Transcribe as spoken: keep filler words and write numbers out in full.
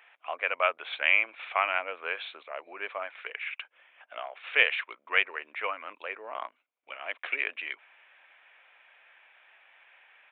I'll get about the same fun out of this as I would if I fished, and I'll fish with greater enjoyment later on, when I've cleared you.